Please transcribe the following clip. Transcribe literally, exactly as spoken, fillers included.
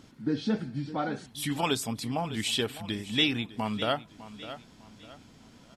des chefs disparaissent. Suivant le sentiment du chef de l'Eric Manda,